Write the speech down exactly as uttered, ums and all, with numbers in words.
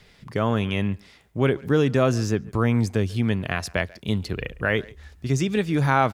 going. And what it really does is it brings the human aspect into it, right? Because even if you have